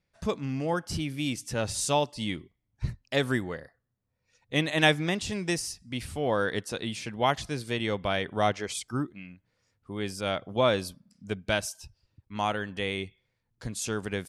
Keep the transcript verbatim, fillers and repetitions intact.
put more T Vs to assault you everywhere. And and I've mentioned this before. It's a, you should watch this video by Roger Scruton, who is uh, was the best modern day conservative